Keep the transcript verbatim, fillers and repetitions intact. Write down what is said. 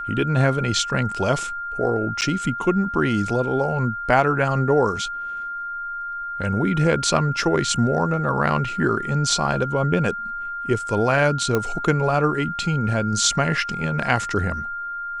He didn't have any strength left. Poor old Chief, he couldn't breathe, let alone batter down doors. And we'd had some choice mornin' around here inside of a minute if the lads of Hook and Ladder eighteen hadn't smashed in after him.